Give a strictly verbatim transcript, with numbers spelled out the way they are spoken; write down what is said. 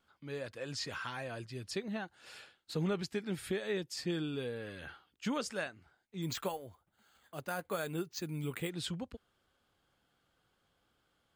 med, at alle siger hej og alle de her ting her. Så hun har bestilt en ferie til øh, Djursland i en skov. Og der går jeg ned til den lokale Superbrug.